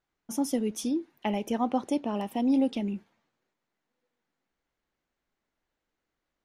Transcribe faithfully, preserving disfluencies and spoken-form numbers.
Vincent Cerruti, elle a été remportée par la famille Le Camus.